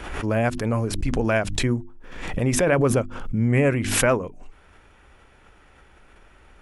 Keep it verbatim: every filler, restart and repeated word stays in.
laughed, and all his people laughed too. And he said I was a merry fellow.